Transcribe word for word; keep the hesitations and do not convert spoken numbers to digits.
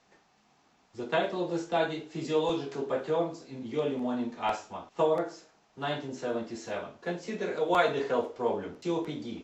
The title of the study, Physiological Patterns in Early Morning Asthma, Thorax, nineteen seventy-seven. Consider a wider health problem, C O P D.